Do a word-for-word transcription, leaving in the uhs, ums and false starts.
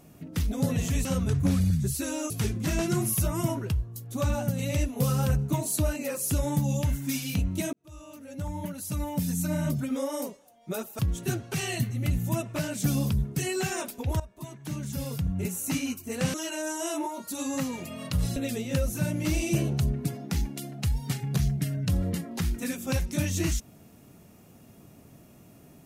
Nous on est juste un me cool, je serai bien ensemble. Toi et moi, qu'on soit garçon ou fille, qu'importe le nom, le sens, c'est simplement ma femme. Je t'appelle dix mille fois par jour, t'es là pour moi pour toujours. Et si t'es là, là à mon tour, les meilleurs amis. T'es le frère que j'ai.